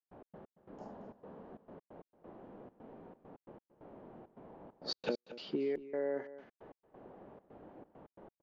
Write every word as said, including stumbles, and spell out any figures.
So here,